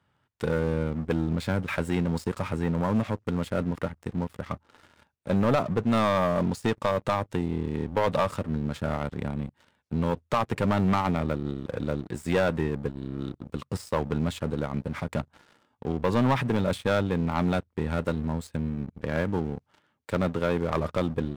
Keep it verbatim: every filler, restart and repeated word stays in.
بالمشاهد الحزينة موسيقى حزينة، وما بنحط بالمشاهد مفرحة كتير مفرحة. انه لا، بدنا موسيقى تعطي بعد اخر من المشاعر، يعني انه تعطي كمان معنى للزيادة بالقصة وبالمشهد اللي عم بنحكى. وبظن واحدة من الاشياء اللي انعملت بهذا الموسم بعيب وكانت غايبة على الاقل